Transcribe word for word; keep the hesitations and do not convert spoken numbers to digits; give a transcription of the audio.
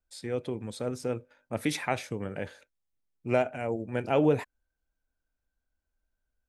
شخصياته المسلسل مفيش حشو من الاخر. لا، او من اول